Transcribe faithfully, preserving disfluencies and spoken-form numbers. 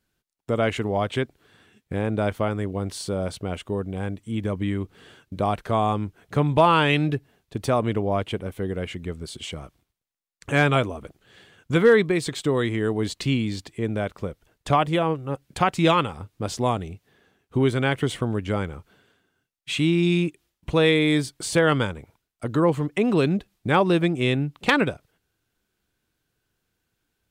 that I should watch it. And I finally, once uh, Smash Gordon and E W dot com combined to tell me to watch it, I figured I should give this a shot. And I love it. The very basic story here was teased in that clip. Tatiana, Tatiana Maslany, who is an actress from Regina, she plays Sarah Manning, a girl from England now living in Canada.